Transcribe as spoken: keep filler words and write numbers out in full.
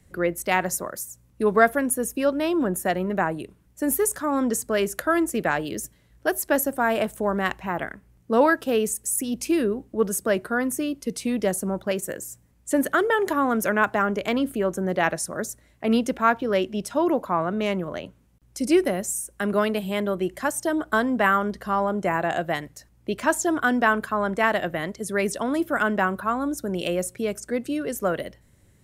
Grids data source. You will reference this field name when setting the value. Since this column displays currency values, let's specify a format pattern. Lowercase c two will display currency to two decimal places. Since unbound columns are not bound to any fields in the data source, I need to populate the total column manually. To do this, I'm going to handle the custom unbound column data event. The custom unbound column data event is raised only for unbound columns when the A S P X grid view is loaded.